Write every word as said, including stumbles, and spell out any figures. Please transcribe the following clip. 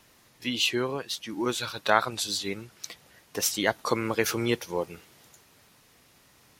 Wie ich höre, ist die Ursache darin zu sehen, dass die Abkommen reformiert wurden.